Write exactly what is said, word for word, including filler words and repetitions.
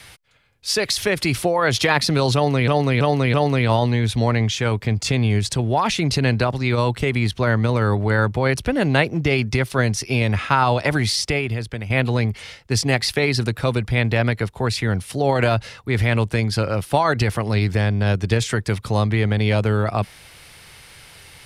six fifty-four as Jacksonville's only, only, only, only all-news morning show continues to Washington and W O K V's Blair Miller, where, boy, it's been a night and day difference in how every state has been handling this next phase of the COVID pandemic. Of course, here in Florida, we have handled things uh, far differently than uh, the District of Columbia, many other uh,